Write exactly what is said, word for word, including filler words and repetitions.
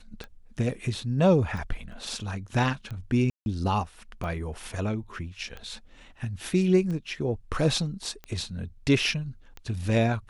There is no happiness like that of being loved by your fellow creatures, and feeling that your presence is an addition to their